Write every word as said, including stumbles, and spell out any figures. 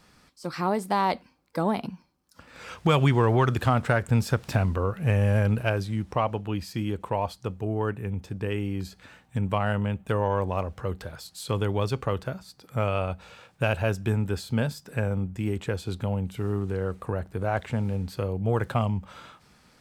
So how is that going? Well, we were awarded the contract in September, and as you probably see across the board in today's environment, there are a lot of protests. So there was a protest uh, that has been dismissed, and D H S is going through their corrective action, and so more to come.